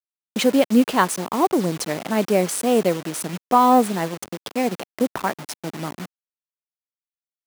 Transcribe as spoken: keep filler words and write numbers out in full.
We shall be at Newcastle all the winter, and I dare say there will be some balls, and I will take care to get good partners for them all.